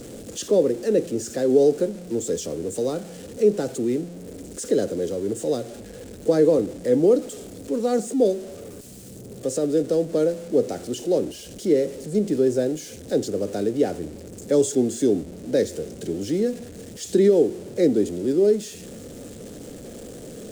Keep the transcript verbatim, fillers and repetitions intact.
descobrem Anakin Skywalker, não sei se já ouviram falar, em Tatooine, que se calhar também já ouviram falar. Qui-Gon é morto por Darth Maul. Passamos então para O Ataque dos Clones, que é vinte e dois anos antes da Batalha de Yavin. É o segundo filme desta trilogia, estreou em dois mil e dois